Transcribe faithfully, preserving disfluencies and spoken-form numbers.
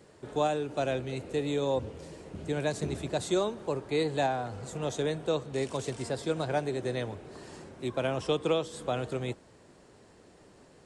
El cual para el Ministerio tiene una gran significación porque es, la, es uno de los eventos de concientización más grandes que tenemos. Y para nosotros, para nuestro Ministerio,